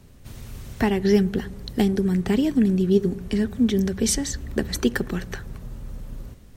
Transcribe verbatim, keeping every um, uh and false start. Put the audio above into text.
Per exemple, la indumentària d'un individu és el conjunt de peces de vestir que porta.